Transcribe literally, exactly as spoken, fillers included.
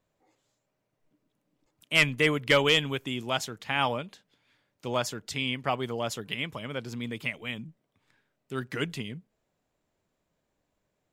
And they would go in with the lesser talent, the lesser team, probably the lesser game plan, but that doesn't mean they can't win. They're a good team.